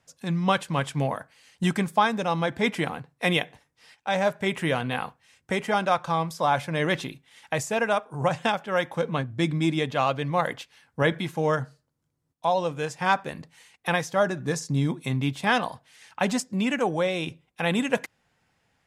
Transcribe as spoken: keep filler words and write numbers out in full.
and much, much more. You can find it on my Patreon. And yeah, I have Patreon now. Patreon.com slash Rene Ritchie. I set it up right after I quit my big media job in March, right before all of this happened. And I started this new indie channel. I just needed a way, and I needed a